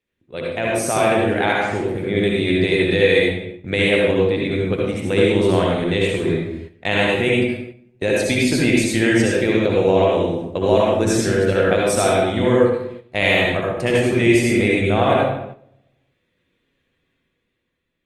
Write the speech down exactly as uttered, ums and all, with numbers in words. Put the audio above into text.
like outside of your actual community and day to day may have looked at you and put these labels on you initially. And I think that speaks to the experience, I feel like, of a lot of, a lot of listeners that are outside of New York and are potentially Desi, maybe not.